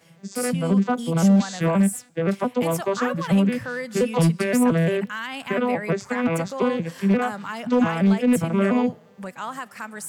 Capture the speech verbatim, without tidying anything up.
to each one of us. And so I want to encourage you to do something. I am very practical. Um, I, I like to know, like I'll have conversations